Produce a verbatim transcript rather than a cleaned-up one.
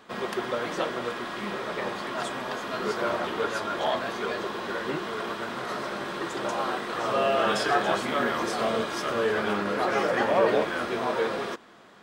Look at like some of the people go down to what's the walk, so it's a lot. Uh, it's still